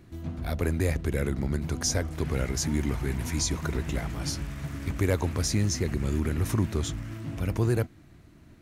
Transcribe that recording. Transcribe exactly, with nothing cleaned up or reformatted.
Aprende a esperar el momento exacto para recibir los beneficios que reclamas. Espera con paciencia que maduren los frutos para poder